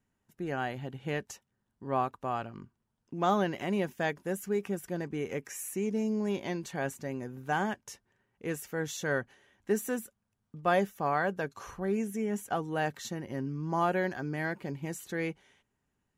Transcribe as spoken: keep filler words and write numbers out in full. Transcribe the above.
F B I had hit rock bottom. Well, in any effect, this week is going to be exceedingly interesting. That is for sure. This is by far the craziest election in modern American history.